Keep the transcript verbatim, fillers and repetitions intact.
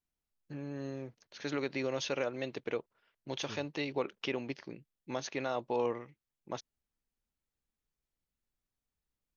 Mm, es que es lo que te digo, no sé realmente, pero mucha Mm. gente igual quiere un Bitcoin. Más que nada por... Más